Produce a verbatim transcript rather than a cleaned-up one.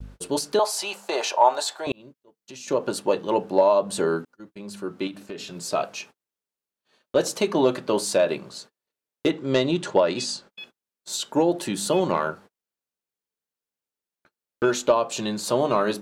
we'll still see fish on the screen. They'll just show up as white little blobs or groupings for bait fish and such. Let's take a look at those settings. Hit menu twice, scroll to sonar. First option in sonar is